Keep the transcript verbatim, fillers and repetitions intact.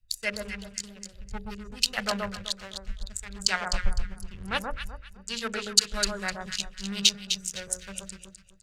Publicyści, wiadomo, czasami działa taki klimat. Gdzieś obejrzycie to i tak mniej niż stworzyć